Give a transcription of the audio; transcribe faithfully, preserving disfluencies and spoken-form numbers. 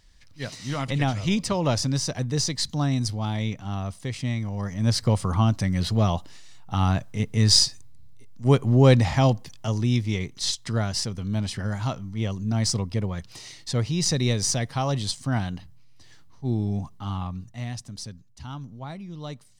Yeah, you don't have to. And now he told us, and this uh, this explains why uh, fishing, or in this go for hunting as well, uh, is would would help alleviate stress of the ministry, or be a nice little getaway. So he said he has a psychologist friend who um, asked him, said, "Tom, why do you like